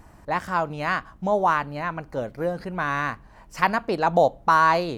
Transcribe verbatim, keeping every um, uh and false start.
และคราวนี้เมื่อวานนี้มันเกิดเรื่องขึ้นมาฉันน่ะปิดระบบไป